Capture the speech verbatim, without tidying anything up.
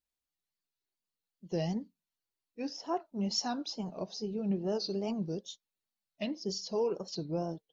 Then, you taught me something of the universal language and the soul of the world.